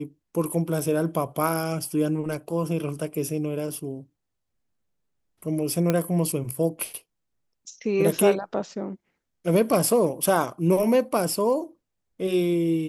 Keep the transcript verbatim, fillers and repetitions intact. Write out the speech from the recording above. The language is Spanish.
y por complacer al papá estudian una cosa y resulta que ese no era su, como ese no era como su enfoque. Sí, Mira esa es que la pasión. a mí me pasó, o sea, no me pasó,